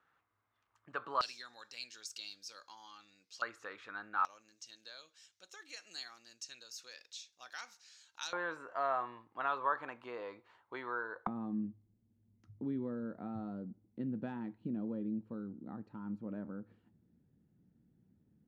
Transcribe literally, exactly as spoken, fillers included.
the bloodier, more dangerous games are on PlayStation and not on Nintendo, but they're getting there on Nintendo Switch. Like I've, I was um when I was working a gig, we were um we were uh in the back, you know, waiting for our times, whatever.